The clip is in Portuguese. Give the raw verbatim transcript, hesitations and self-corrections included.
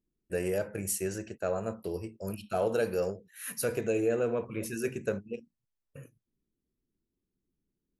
Daí é a princesa que tá lá na torre, onde tá o dragão. Só que daí ela é uma princesa que também